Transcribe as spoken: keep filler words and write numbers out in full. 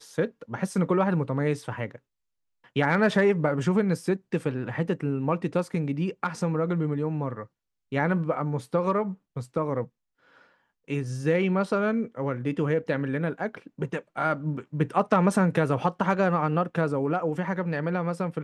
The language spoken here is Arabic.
الست بحس ان كل واحد متميز في حاجه. يعني انا شايف بقى بشوف ان الست في ال- حته المالتي تاسكينج دي احسن من الراجل بمليون مره. يعني انا ببقى مستغرب مستغرب ازاي مثلا والدتي وهي بتعمل لنا الاكل بتبقى ب- بتقطع مثلا كذا وحاطه حاجه على النار كذا، ولا وفي حاجه بنعملها مثلا في